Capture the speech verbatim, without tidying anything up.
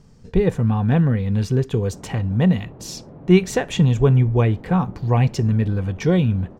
appear from our memory in as little as ten minutes. The exception is when you wake up right in the middle of a dream.